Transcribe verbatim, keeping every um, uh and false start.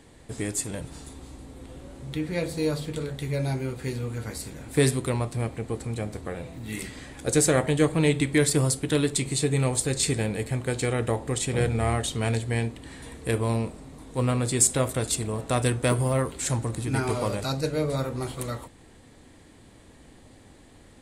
পেয়েছিলেন? ডিপিআরসি হসপিটালের ঠিকানা আমি ফেসবুকে পাইছিলাম। ফেসবুকের মাধ্যমে আপনি প্রথম জানতে পারেন? জি। আচ্ছা স্যার, আপনি যখন এই ডিপিআরসি হসপিটালে চিকিৎসাধীন অবস্থায় ছিলেন, এখানকার যারা ডক্টর ছিলেন, নার্স, ম্যানেজমেন্ট এবং অন্যান্য যে স্টাফরা ছিল, তাদের ব্যবহার সম্পর্কে যদি একটু বলেন। তাদের ব্যবহার মাশাআল্লাহ